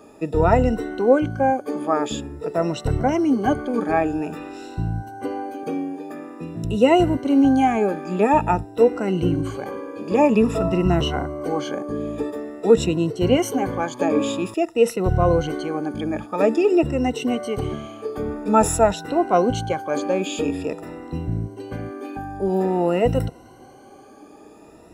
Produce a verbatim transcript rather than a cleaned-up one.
индивидуален только ваш, потому что камень натуральный. Я его применяю для оттока лимфы, для лимфодренажа кожи. Очень интересный охлаждающий эффект. Если вы положите его, например, в холодильник и начнете массаж, то получите охлаждающий эффект. О, этот